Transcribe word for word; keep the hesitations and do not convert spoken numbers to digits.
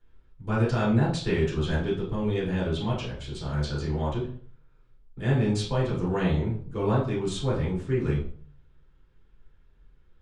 By the time that stage was ended, the pony had had as much exercise as he wanted, and in spite of the rain, Golightly was sweating freely.